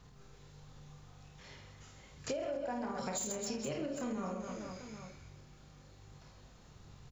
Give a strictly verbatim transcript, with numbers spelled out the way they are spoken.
Первый канал. Хочу найти первый канал.